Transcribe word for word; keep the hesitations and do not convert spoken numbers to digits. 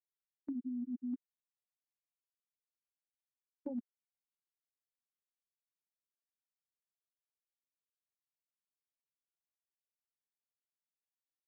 Hı hı, hı hı. Hı.